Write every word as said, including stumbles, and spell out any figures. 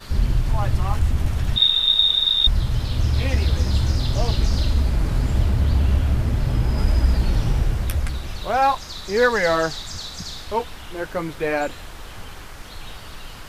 Lights off. Anyways, okay. Well, here we are. Oh, there comes Dad.